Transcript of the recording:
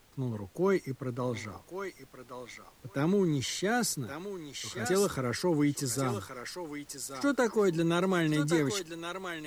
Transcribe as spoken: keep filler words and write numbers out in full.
Ткнул рукой и продолжал. Рукой и продолжал. Потому несчастна, Потому несчастна, что хотела хорошо выйти замуж. Что такое для нормальной Что девочки? Такое для нормальной